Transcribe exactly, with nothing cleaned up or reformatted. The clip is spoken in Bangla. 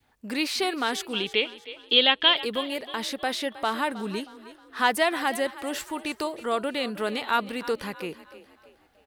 গ্রীষ্মের মাসগুলিতে, এলাকা এবং এর আশেপাশের পাহাড়গুলি হাজার হাজার প্রস্ফুটিত রডোডেনড্রনে আবৃত থাকে।